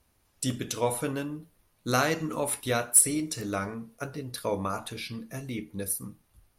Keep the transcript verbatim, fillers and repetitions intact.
Die Betroffenen leiden oft jahrzehntelang an den traumatischen Erlebnissen.